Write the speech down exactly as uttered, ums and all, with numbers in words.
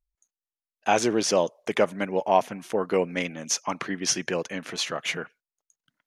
As a result, the government will often forego maintenance on previously built infrastructure.